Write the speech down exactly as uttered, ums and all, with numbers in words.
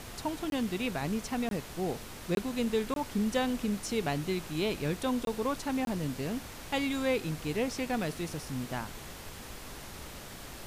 청소년들이 많이 참여했고 외국인들도 김장김치 만들기에 열정적으로 참여하는 등 한류의 인기를 실감할 수 있었습니다.